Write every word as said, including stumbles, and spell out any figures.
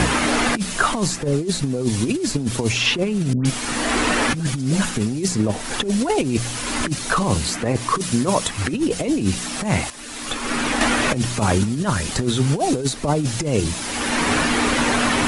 Because there is no reason for shame. Nothing is locked away, because there could not be any theft. And by night as well as by day,